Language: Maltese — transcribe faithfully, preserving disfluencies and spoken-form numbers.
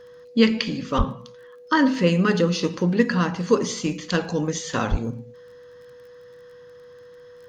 Jekk iva, għalfejn ma ġewx ippubblikati fuq is-sit tal-Kummissarju?